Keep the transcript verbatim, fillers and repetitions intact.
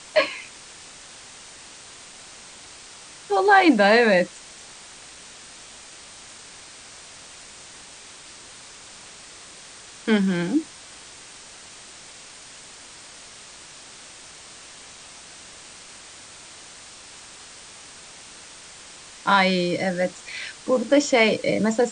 Kolay da evet. Hı hı. Ay evet. Burada şey e, mesela